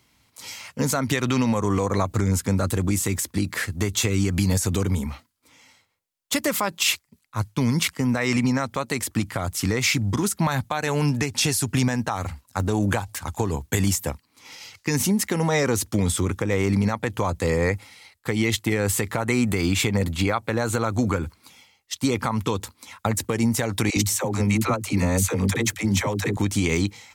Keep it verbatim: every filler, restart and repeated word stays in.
Însă am pierdut numărul lor la prânz când a trebuit să explic de ce e bine să dormim. Ce te faci atunci când ai eliminat toate explicațiile și brusc mai apare un de ce suplimentar, adăugat acolo, pe listă? Când simți că nu mai ai răspunsuri, că le-ai eliminat pe toate, că ești secat de idei și energia apelează la Google. Știe cam tot. Alți părinți altruiști s-au gândit la tine să nu treci prin ce au trecut ei,